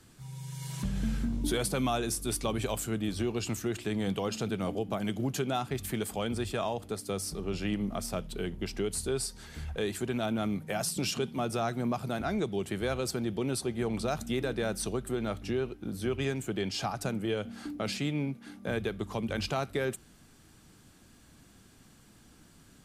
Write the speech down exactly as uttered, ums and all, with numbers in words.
Zuerst einmal ist es, glaube ich, auch für die syrischen Flüchtlinge in Deutschland, in Europa eine gute Nachricht. Viele freuen sich ja auch, dass das Regime Assad äh, gestürzt ist. Äh, ich würde in einem ersten Schritt mal sagen, wir machen ein Angebot. Wie wäre es, wenn die Bundesregierung sagt, jeder, der zurück will nach Syrien, für den chartern wir Maschinen, äh, der bekommt ein Startgeld.